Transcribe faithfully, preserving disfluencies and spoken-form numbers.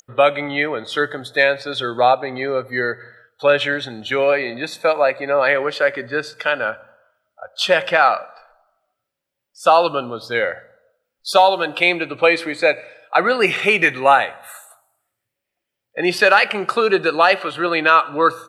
bugging you and circumstances are robbing you of your pleasures and joy, and you just felt like, you know, I wish I could just kind of uh, check out. Solomon was there. Solomon came to the place where he said, I really hated life. And he said, I concluded that life was really not worth